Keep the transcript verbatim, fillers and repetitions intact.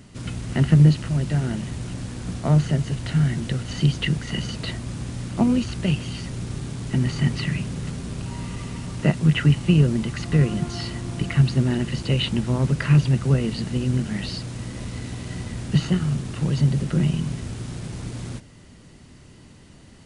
And from this point on, all sense of time doth cease to exist. Only space and the sensory. That which we feel and experience becomes the manifestation of all the cosmic waves of the universe. The sound pours into the brain.